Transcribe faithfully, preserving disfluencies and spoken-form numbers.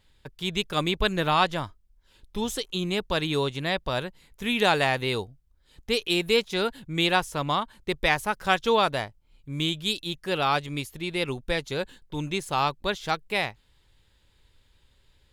में गाह्कै दी कमी पर नराज आं। तुस इ'नें परियोजनें पर ध्रीड़ां लै दे ओ, ते एह्दे च मेरा समां ते पैसा खर्च होआ दा ऐ। मिगी इक राजमिस्त्री दे रूपै च तुं'दी साख पर शक्क ऐ।